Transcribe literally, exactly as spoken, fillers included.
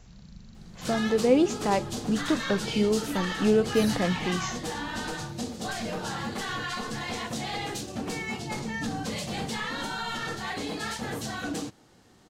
From the very start, we took a cue from European countries.